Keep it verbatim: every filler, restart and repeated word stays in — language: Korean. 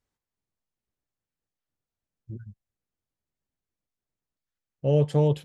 어, 저